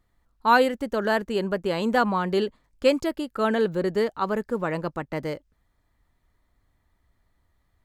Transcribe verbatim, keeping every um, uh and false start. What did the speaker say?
ஆயிரத்தி தொள்ளாயிரத்தி எண்பத்தி ஐந்தாம் ஆண்டில் கென்டக்கி கர்னல் விருது அவருக்கு வழங்கப்பட்டது.